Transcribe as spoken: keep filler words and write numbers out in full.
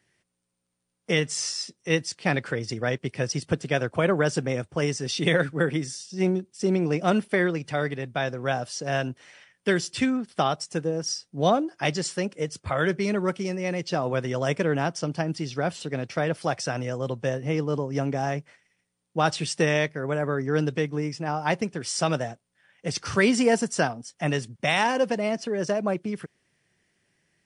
it's it's kind of crazy, right? Because he's put together quite a resume of plays this year where he's seem, seemingly unfairly targeted by the refs. And there's two thoughts to this. One, I just think it's part of being a rookie in the N H L, whether you like it or not. Sometimes these refs are going to try to flex on you a little bit. Hey, little young guy, watch your stick or whatever. You're in the big leagues now. I think there's some of that. As crazy as it sounds and as bad of an answer as that might be for